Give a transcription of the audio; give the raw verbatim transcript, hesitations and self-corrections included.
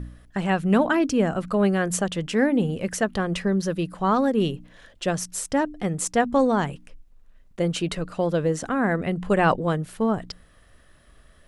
I have no idea of going on such a journey except on terms of equality, just step and step alike. Then she took hold of his arm and put out one foot.